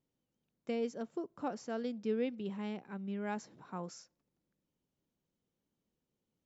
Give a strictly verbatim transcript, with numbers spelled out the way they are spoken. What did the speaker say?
there is a food court selling durian behind Amira's house